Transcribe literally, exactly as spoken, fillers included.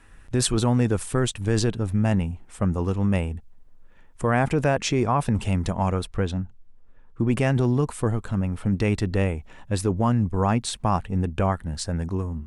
This was only the first visit of many from the little maid, for after that she often came to Otto's prison, who began to look for her coming from day to day as the one bright spot in the darkness and the gloom.